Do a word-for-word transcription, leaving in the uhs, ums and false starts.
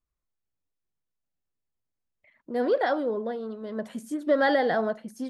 جميلة قوي والله، يعني ما ما تحسيش بملل او ما تحسيش